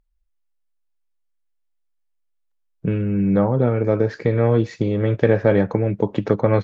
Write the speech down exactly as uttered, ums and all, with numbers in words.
Mm, no, la verdad es que no, y sí me interesaría como un poquito conocer